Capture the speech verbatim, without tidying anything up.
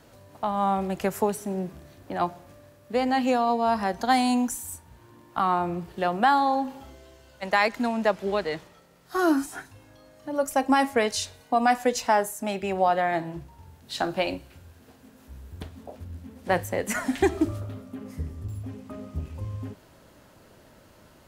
Um, ik heb voorzien, you know, binnen hier, het drinks, um, little mel. En daar ik noem de broden. Oh, it looks like my fridge. Well, my fridge has maybe water and champagne. That's it.